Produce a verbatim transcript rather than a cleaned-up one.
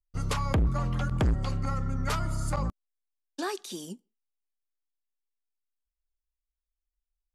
Likey.